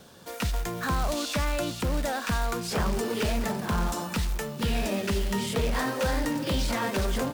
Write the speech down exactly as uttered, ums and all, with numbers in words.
豪宅住得好，小屋也能好，夜里睡安稳，地下有种。